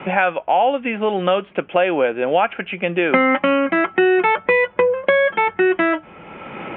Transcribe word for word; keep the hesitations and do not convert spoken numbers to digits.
You have all of these little notes to play with, and watch what you can do.